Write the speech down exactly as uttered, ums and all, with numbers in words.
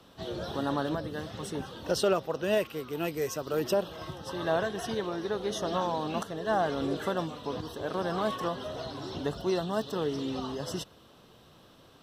Con la matemática es posible. ¿Estas son las oportunidades que, que no hay que desaprovechar? Sí, la verdad que sí, porque creo que ellos no, no generaron, fueron por errores nuestros, descuidos nuestros y así.